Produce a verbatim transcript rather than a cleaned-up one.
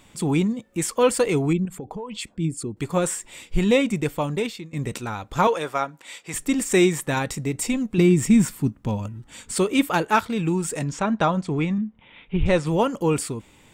This win is also a win for Coach Pitso because he laid the foundation in the club. However, he still says that the team plays his football. So if Al Ahly lose and Sundowns win, he has won also.